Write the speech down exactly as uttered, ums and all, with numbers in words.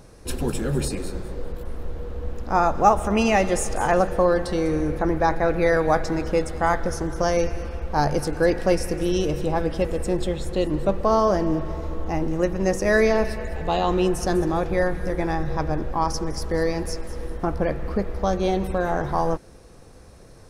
Support you every season. Uh, well, for me, I just I look forward to coming back out here, watching the kids practice and play. Uh, it's a great place to be. If you have a kid that's interested in football and and you live in this area, by all means send them out here. They're going to have an awesome experience. I want to put a quick plug in for our Hall of